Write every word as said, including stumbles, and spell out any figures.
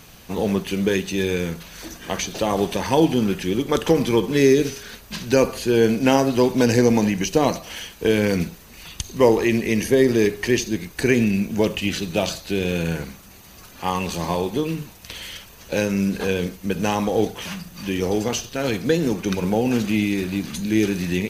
Om het een beetje acceptabel te houden natuurlijk. Maar het komt erop neer dat uh, na de dood men helemaal niet bestaat. Uh, wel, in, in vele christelijke kring wordt die gedachte uh, aangehouden. En uh, met name ook de Jehovah's getuigen. Ik meen ook de Mormonen, die, die leren die dingen.